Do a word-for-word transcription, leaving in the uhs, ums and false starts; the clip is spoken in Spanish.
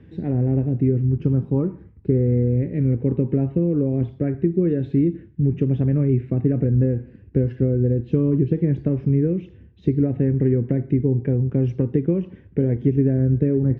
A la larga, tío, es mucho mejor que en el corto plazo lo hagas práctico y así mucho más ameno y fácil aprender. Pero es que el derecho, yo sé que en Estados Unidos sí que lo hacen rollo práctico con casos prácticos, pero aquí es literalmente un